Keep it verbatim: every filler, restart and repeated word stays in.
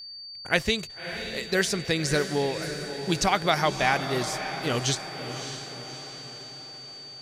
I think there's some things that will, we talk about how bad it is, you know, just